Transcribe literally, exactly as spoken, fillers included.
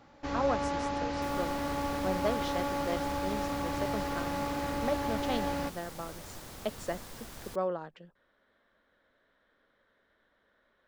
Our sisters, though, when they shed their skins the second time, make no change in their bodies, except to grow larger.